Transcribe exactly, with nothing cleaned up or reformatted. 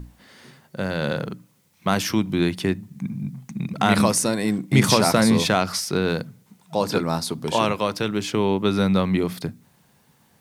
مشهود بوده که میخواستن این میخواستن این شخص قاتل محسوب بشه. آره قاتل بشه و به زندان بیفته.